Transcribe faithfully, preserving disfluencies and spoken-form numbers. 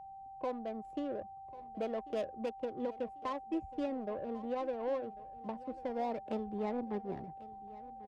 convencido de lo que, de que lo que estás diciendo el día de hoy va a suceder el día de mañana.